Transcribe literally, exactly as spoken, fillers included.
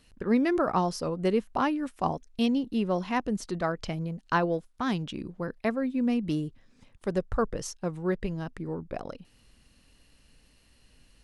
But remember also that if by your fault any evil happens to D'Artagnan, I will find you wherever you may be for the purpose of ripping up your belly."